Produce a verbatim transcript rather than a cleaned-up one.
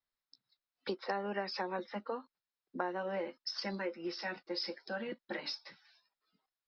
Pitzadura zabaltzeko badaude zenbait gizarte sektore prest.